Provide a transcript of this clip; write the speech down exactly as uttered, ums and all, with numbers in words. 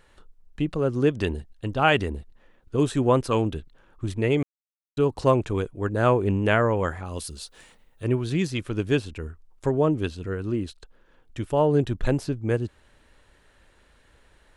People had lived in it and died in it. Those who once owned it, whose name still clung to it, were now in narrower houses, and it was easy for the visitor, for one visitor at least, to fall into pensive meditation.